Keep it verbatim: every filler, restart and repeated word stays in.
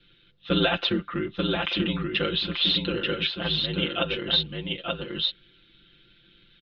The latter group, the latter group, Joseph Sturge and many others, and many others,